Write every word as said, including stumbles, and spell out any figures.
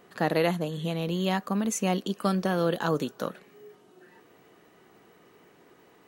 carreras de Ingeniería Comercial y Contador Auditor.